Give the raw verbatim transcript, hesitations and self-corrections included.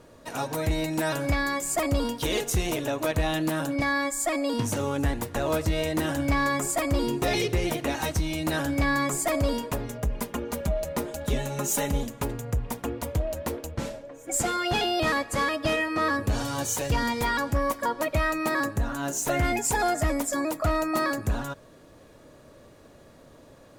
a gurina na sani, ke ce lagwadana na sani, zonan ta wajena na sani, daidai da ajina na sani, kin sani. Soyayya ta girma na sani, ya lagu ka bi dama na sani, faran so zan sun koma.